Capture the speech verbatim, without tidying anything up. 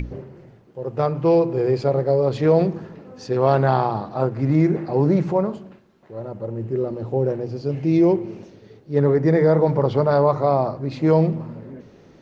Por tanto, desde esa recaudación se van a adquirir audífonos que van a permitir la mejora en ese sentido. Y en lo que tiene que ver con personas de baja visión,